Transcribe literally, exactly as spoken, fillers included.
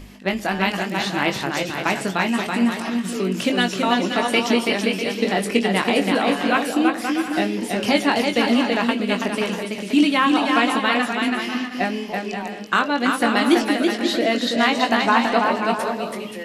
Wenn es an Weihnachten geschneit hat, weiße Weihnachten, so ein Kindertraum. Und tatsächlich, ich bin als Kind in der Eifel aufgewachsen, ein bisschen kälter als Berlin, da hatten wir tatsächlich viele Jahre auch weiße Weihnachten. Aber wenn es dann mal nicht geschneit hat, dann war ich doch irgendwie